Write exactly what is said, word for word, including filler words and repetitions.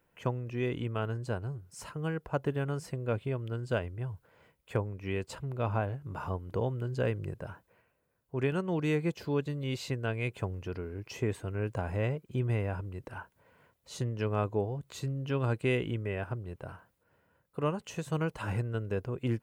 경주에 임하는 자는 상을 받으려는 생각이 없는 자이며 경주에 참가할 마음도 없는 자입니다. 우리는 우리에게 주어진 이 신앙의 경주를 최선을 다해 임해야 합니다. 신중하고 진중하게 임해야 합니다. 그러나 최선을 다했는데도 일